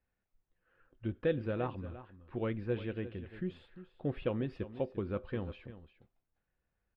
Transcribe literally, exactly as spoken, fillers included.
De telles alarmes, pour exagérées qu'elles fussent, confirmaient ses propres appréhensions.